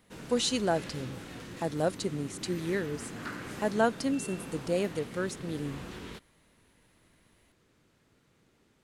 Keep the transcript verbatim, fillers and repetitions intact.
For she loved him, had loved him these two years, had loved him since the day of their first meeting.